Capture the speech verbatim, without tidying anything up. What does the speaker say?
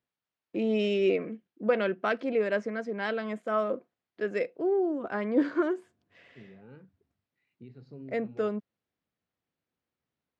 Y bueno, el PAC y Liberación Nacional han estado desde, uh, años. Ya. Y esos son como Enton